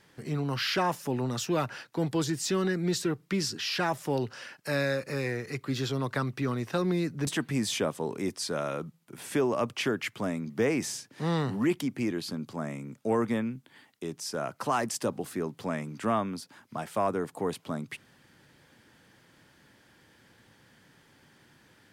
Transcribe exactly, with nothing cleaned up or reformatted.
in uno shuffle, una sua composizione, mister P's Shuffle, eh, eh, e qui ci sono campioni. Tell me the... mister P's Shuffle, it's uh, Phil Upchurch playing bass, mm. Ricky Peterson playing organ, it's uh, Clyde Stubblefield playing drums, my father of course playing piano.